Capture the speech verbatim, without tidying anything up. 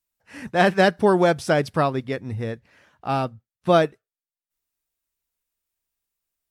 that that poor website's probably getting hit. Uh, but